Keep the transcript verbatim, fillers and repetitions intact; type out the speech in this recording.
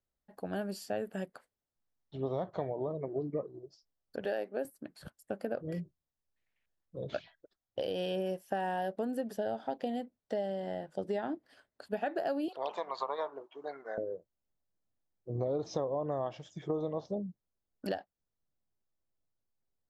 تهكم، انا مش عايزه تهكم. مش بتهكم والله، انا بقول رأيي بس. تقول رايك بس، مش خلاص كده اوكي. مم. ماشي. إيه فكنزل بصراحه كانت آه، فظيعه. كنت بحب قوي. سمعت النظرية اللي بتقول إن إن إلسا وأنا شفتي فروزن أصلا؟ لا.